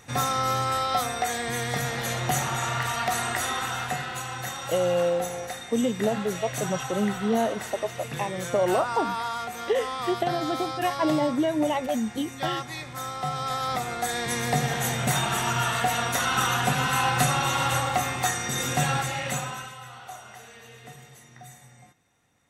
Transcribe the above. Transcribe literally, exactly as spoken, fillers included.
آه كل البلاد بالظبط المشهورين بيها الثقافة بتاعنا ما شاء الله. انا لما كنت رايحة للافلام والحاجات دي.